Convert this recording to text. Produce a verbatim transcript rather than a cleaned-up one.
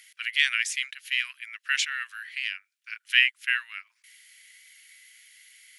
But again I seem to feel in the pressure of her hand that vague farewell.